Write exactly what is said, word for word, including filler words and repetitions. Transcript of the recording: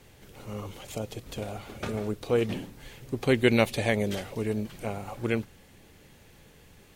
Um, I thought that uh, you know we played we played good enough to hang in there. We didn't uh, we didn't.